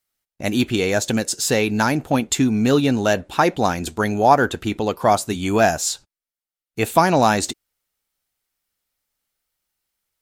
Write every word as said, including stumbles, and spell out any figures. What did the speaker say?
And E P A estimates say nine point two million lead pipelines bring water to people across the U S. If finalized,